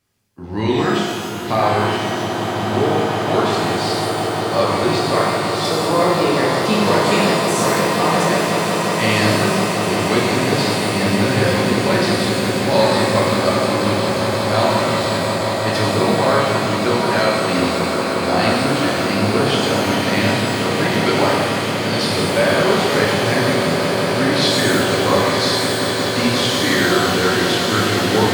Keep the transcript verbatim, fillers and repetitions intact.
Rulers, powers, or forces of this darkness. So the world leaders, people, humans, and the wickedness in the heavenly places. Also talks about mountains. It's a little hard if you don't have the language in English to understand. So think of it like, this is a bad illustration, having three spheres above us. Each sphere, there is spiritual warfare.